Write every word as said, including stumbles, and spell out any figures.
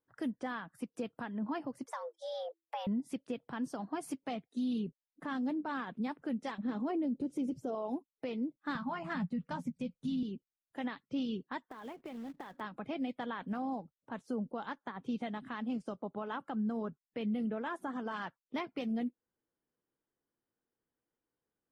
ขึ้นจาก สิบเจ็ดพันหนึ่งร้อยหกสิบสอง กีบเป็น สิบเจ็ดพันสองร้อยสิบแปด กีบค่าเงินบาทยับขึ้นจาก ห้าร้อยหนึ่งจุดสี่สิบสอง เป็น ห้าร้อยห้าจุดเก้าสิบเจ็ด กีบขณะที่อัตราแลกเปลี่ยนเงินตราต่างประเทศในตลาดนอกผัดสูงกว่าอัตราที่ธนาคารแห่งสปป.ลาวกำหนดเป็นหนึ่งดอลลาร์สหรัฐแลกเปลี่ยนเงิน